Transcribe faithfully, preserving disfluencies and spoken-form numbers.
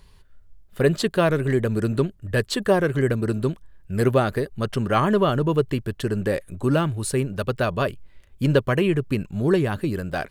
பிரெஞ்சுக்காரர்களிடமிருந்தும் டச்சுக்காரர்களிடமிருந்தும் நிர்வாக மற்றும் இராணுவ அனுபவத்தைப் பெற்றிருந்த குலாம் ஹுசைன் தபதாபாய் இந்தப் படையெடுப்பின் மூளையாக இருந்தார்.